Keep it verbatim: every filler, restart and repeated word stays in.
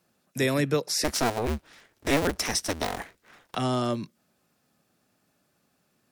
They only built six of them. They were tested there. Um,